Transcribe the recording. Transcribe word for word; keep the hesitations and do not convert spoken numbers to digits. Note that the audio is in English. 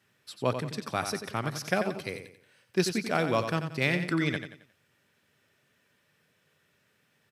Welcome to Classic Comics Cavalcade. This week I welcome Dan Garino.